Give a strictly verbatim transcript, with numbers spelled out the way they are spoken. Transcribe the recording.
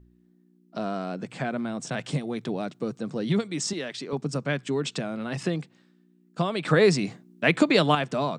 uh, the Catamounts, and I can't wait to watch both of them play. U M B C actually opens up at Georgetown, and I think, call me crazy, that could be a live dog.